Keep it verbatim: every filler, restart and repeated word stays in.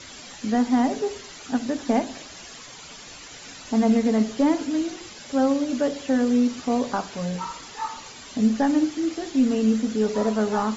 the head of the tick, and then you're going to gently, slowly but surely pull upwards. In some instances, you may need to do a bit of a rock